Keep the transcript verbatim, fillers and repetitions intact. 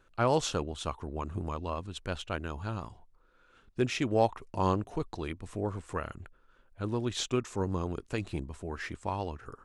I also will succor one whom I love as best I know how." Then she walked on quickly before her friend, and Lily stood for a moment thinking before she followed her.